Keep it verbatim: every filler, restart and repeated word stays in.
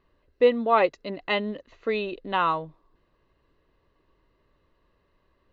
Ben White in N three Now.